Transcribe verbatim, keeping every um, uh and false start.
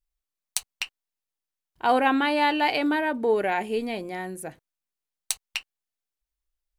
Aora ma yala ema rabora ahinya e Nyanza.